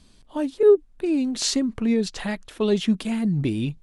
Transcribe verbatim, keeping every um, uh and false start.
Are you being simply as tactful as you can be?